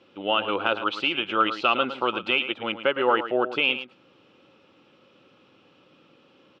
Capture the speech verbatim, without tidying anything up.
The one who has received a jury summons for the date between February fourteenth